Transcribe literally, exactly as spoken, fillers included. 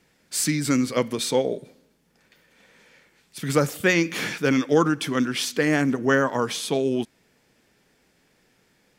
seasons of the soul. It's because I think that in order to understand where our souls